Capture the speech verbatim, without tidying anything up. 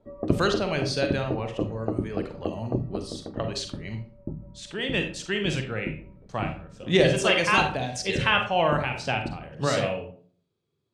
The first time I sat down and watched a horror movie like alone was probably Scream. Scream is, Scream is a great primer film. Yeah, it's, it's like, like it's half, not that scary. It's half horror, half satire. Right. So